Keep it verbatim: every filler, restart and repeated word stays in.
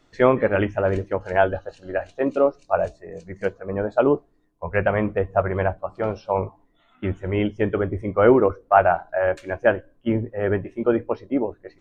que realiza la Dirección General de Accesibilidad y Centros para el Servicio Extremeño de Salud. Concretamente, esta primera actuación son quince mil ciento veinticinco euros para eh, financiar quince, eh, veinticinco dispositivos que